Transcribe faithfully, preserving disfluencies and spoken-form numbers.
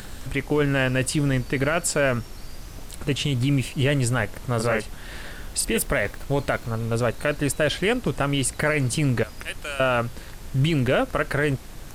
Прикольная нативная интеграция, точнее, геймиф... я не знаю, как назвать. Спецпроект, вот так надо назвать. Когда ты листаешь ленту, там есть карантинга. Это бинго про карантин.